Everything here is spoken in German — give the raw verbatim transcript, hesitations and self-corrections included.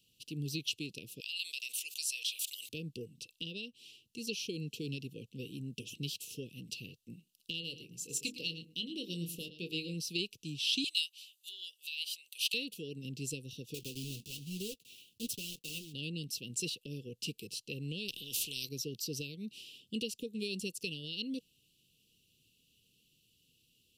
Die Musik spielt da vor allem bei den Fluggesellschaften und beim Bund. Aber diese schönen Töne, die wollten wir Ihnen doch nicht vorenthalten. Allerdings, es gibt einen anderen Fortbewegungsweg, die Schiene, wo Weichen gestellt wurden in dieser Woche für Berlin und Brandenburg, und zwar beim neunundzwanzig Euro Ticket, der Neuauflage sozusagen. Und das gucken wir uns jetzt genauer an mit